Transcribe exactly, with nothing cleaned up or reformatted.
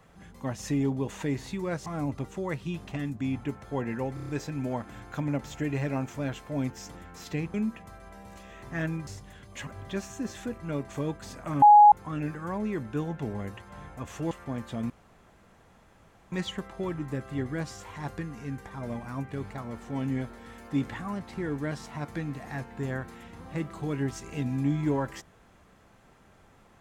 Garcia will face U S trial before he can be deported. All this and more coming up straight ahead on Flashpoints. Stay tuned. And just this footnote, folks, um, on an earlier billboard of Flashpoints on misreported that the arrests happened in Palo Alto, California. The Palantir arrests happened at their headquarters in New York